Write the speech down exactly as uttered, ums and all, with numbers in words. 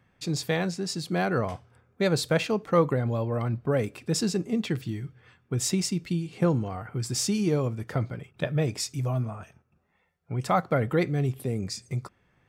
Fans, this is Matterall. We have a special program while we're on break. This is an interview with C C P Hilmar, who is the C E O of the company that makes EVE Online. And we talk about a great many things, including